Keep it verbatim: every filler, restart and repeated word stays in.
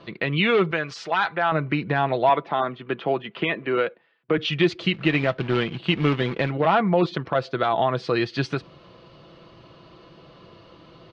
And you have been slapped down and beat down a lot of times. You've been told you can't do it, but you just keep getting up and doing it. You keep moving. And what I'm most impressed about, honestly, is just this